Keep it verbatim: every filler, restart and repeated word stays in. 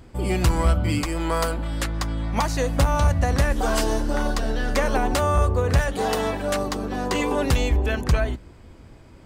You know I be human. My shit got the let go. Girl, I know go let go. Even if them try.